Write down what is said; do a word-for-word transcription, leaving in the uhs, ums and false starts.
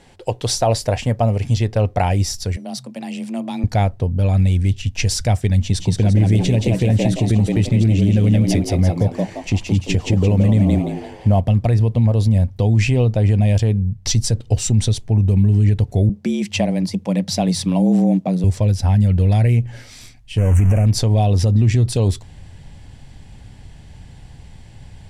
O to stál strašně pan vrchní ředitel Price, což byla skupina Živnobanka, to byla největší česká finanční skupina. Většina těch finančních skupin úspěšně byli Židi nebo Němci, tam jako češtích Čechů bylo minimum. No a pan Price o tom hrozně toužil, takže na jaře třicet osm se spolu domluvili, že to koupí, v červenci podepsali smlouvu, on pak zoufale zháněl dolary, že ho vydrancoval, zadlužil celou skupinu.